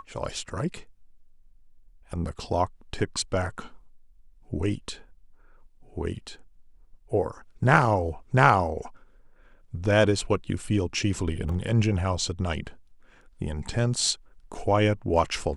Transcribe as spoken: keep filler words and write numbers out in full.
Shall I strike? And the clock ticks back. Wait, wait. Or, now, now. That is what you feel chiefly in an engine house at night. The intense, quiet watchfulness